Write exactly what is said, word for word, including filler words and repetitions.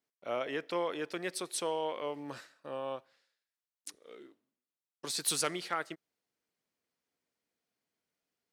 Je to, je to něco, co um, uh, prostě co zamíchá tím